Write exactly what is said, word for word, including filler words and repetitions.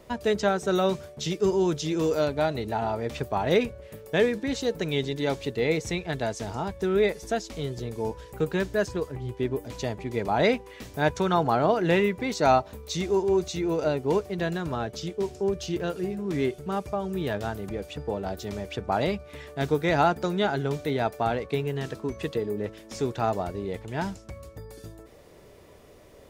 တန်ချာစလုံး G O O G O L ကနေလာတာပဲဖြစ်ပါတယ် Mary Page ရဲ့တငယ်ချင်းတစ်ယောက်ဖြစ်တဲ့ Saint Anderson ဟာသူတို့ရဲ့ search engine ကို Google Plus လို့အမည်ပေးဖို့အကြံပြုခဲ့ပါတယ်အဲထို့နောက်မှာတော့ Larry Page ဟာ G O O G O L ကို internet မှာ G O O G L E ဟု၍မှားပေါင်းမိရာကနေပြီးဖြစ်ပေါ်လာခြင်းပဲဖြစ်ပါတယ်အဲ Google ဟာတုံညအလုံးတရာပါတဲ့ကိန်းဂဏန်းတစ်ခုဖြစ်တယ်လို့လည်းဆိုထားပါသေးရဲ့ခင်ဗျာ